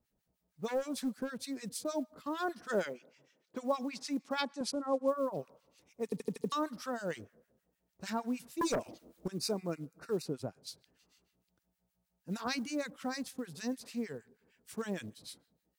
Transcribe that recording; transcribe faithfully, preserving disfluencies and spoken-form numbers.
Those who curse you, it's so contrary to what we see practiced in our world. It's contrary to how we feel when someone curses us. And the idea Christ presents here, friends,